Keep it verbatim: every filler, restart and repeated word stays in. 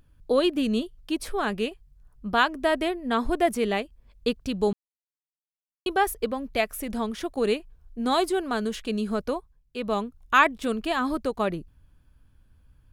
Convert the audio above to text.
ওই দিনই কিছু আগে বাগদাদের নাহদা জেলায় একটি বোমা মিনিবাস এবং ট্যাক্সি ধ্বংস করে নয়জন মানুষকে নিহত এবং আটজনকে আহত করে।